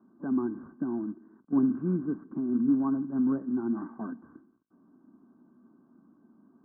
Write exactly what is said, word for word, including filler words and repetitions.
them on stone. When Jesus came, he wanted them written on our hearts.